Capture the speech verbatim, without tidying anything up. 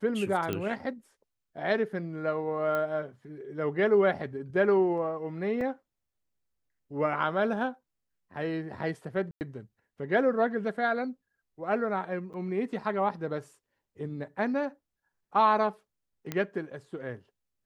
الفيلم ده عن شفتوش واحد عارف ان لو لو جاله واحد اداله امنيه وعملها هي... هيستفاد جدا. فجاله الراجل ده فعلا وقال له انا امنيتي حاجه واحده بس، ان انا اعرف اجابه السؤال.